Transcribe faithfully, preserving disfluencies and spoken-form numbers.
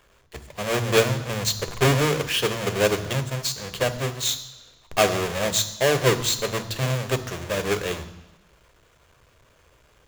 On Indiana's approval of shedding the blood of infants and captives, I will renounce all hopes of obtaining victory by their aid.